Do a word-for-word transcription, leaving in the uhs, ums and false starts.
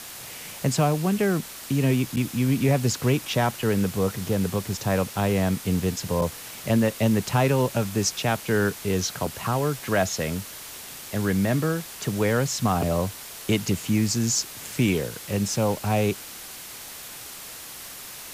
And so I wonder, you know, you, you, you have this great chapter in the book. Again, the book is titled I Am Invincible. And the, and the title of this chapter is called Power Dressing. And remember to wear a smile. It diffuses fear. And so I